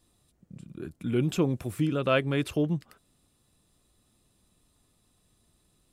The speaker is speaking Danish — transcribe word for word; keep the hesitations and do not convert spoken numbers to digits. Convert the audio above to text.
løntunge profiler, der er ikke med i truppen.